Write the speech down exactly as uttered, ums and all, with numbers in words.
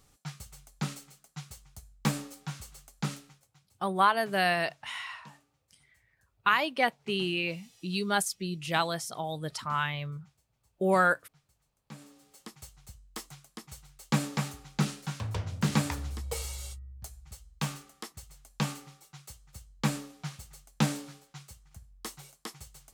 A lot of the, I get the, you must be jealous all the time, or